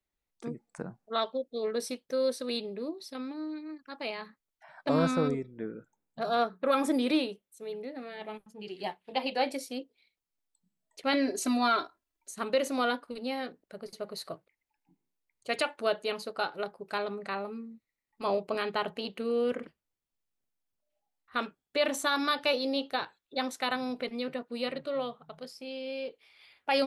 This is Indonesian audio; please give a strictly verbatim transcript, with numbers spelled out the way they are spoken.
Hmm, gitu. kalau aku Tulus itu Sewindu sama apa ya? Tem Oh, Sewindu. eh, eh, Ruang Sendiri, Sewindu sama Ruang Sendiri. Ya, udah itu aja sih. Cuman semua hampir semua lagunya bagus-bagus kok. Cocok buat yang suka lagu kalem-kalem, mau pengantar tidur. Hampir sama kayak ini Kak, yang sekarang bandnya udah buyar itu loh. Apa sih?